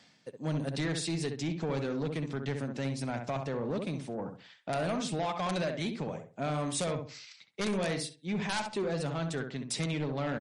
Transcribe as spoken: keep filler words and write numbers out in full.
when a deer sees a decoy, they're looking for different things than I thought they were looking for. Uh, they don't just lock onto that decoy. Um, so anyways, you have to, as a hunter, continue to learn.